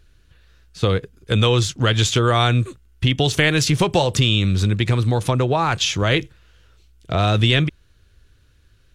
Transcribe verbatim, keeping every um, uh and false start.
So, and those register on people's fantasy football teams, and it becomes more fun to watch, right? Uh, the N B A